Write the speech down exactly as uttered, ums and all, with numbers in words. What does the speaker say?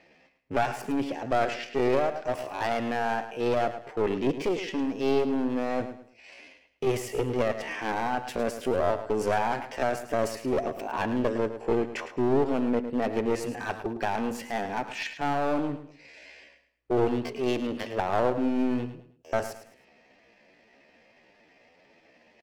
Was mich aber stört auf einer eher politischen Ebene, ist in der Tat, was du auch gesagt hast, dass wir auf andere Kulturen mit einer gewissen Arroganz herabschauen und eben glauben, dass